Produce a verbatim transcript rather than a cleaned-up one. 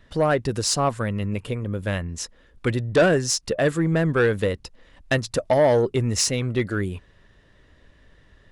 applied to the sovereign in the kingdom of ends, but it does to every member of it, and to all in the same degree.